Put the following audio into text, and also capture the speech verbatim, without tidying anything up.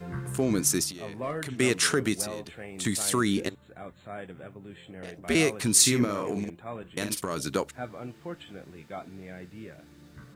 performance this year can be attributed to three outside of evolutionary biology, be it consumer or enterprise adoption, have unfortunately gotten the idea